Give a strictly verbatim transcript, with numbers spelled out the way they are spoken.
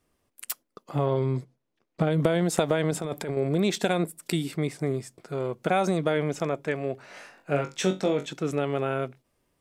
Um, bavíme sa, bavíme sa na tému ministrantských myslí prázdnin, bavíme sa na tému, čo to, čo to znamená